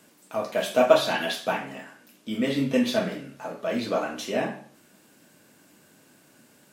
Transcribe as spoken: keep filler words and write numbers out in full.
El que està passant a Espanya, i més intensament al País Valencià,